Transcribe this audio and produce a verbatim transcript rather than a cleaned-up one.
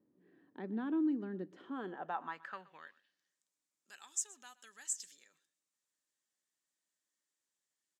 I've not only learned a ton about my cohort, but also about the rest of you.